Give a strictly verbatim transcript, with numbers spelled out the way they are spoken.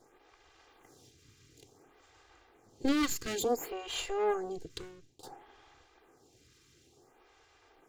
И скажите еще анекдот.